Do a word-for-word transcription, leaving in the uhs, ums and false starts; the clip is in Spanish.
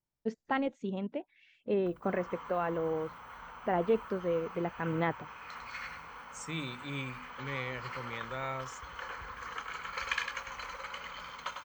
es tan exigente eh, con respecto a los trayectos de, de la caminata. Sí, y me recomiendas